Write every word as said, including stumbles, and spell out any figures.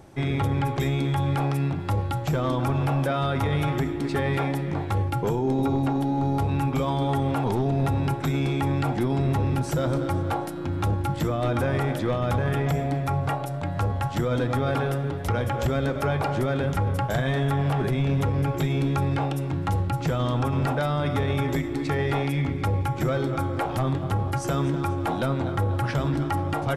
चामुण्डायै विच्चे ॐ ग्लौं ॐ क्लीं जूं सः ज्वालय ज्वालय ज्वल ज्वल प्रज्वल प्रज्वल ऐं ह्रीं क्लीं चामुण्डायै विच्चे ज्वल हम सं लं क्षं